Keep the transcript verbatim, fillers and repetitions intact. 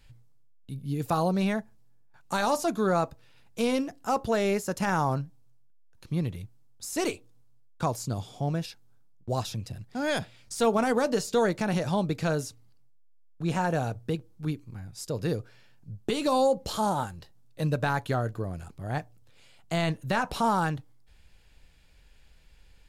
You follow me here? I also grew up in a place, a town, a community, city called Snohomish, Washington. Oh, yeah. So when I read this story, it kind of hit home because we had a big, we still do, big old pond in the backyard growing up, all right? And that pond